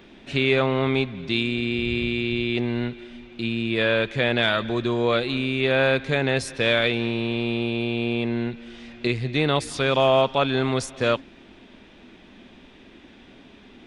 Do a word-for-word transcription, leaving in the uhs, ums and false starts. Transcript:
يوم الدين إياك نعبد وإياك نستعين اهدنا الصراط المستقيم